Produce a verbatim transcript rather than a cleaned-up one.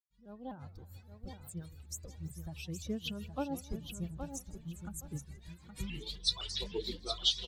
laureatów, policjantów stopni starszej sierżant oraz policjantów stopni aspirant.